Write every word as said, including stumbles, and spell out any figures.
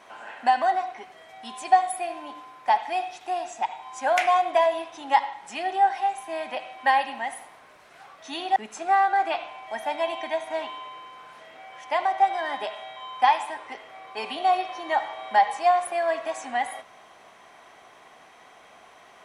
まもなくいちばん線に各駅停車湘南台行きがじゅう両編成で参ります。黄色内側までお下がりください。二俣川で快速海老名行きの待ち合わせをいたします。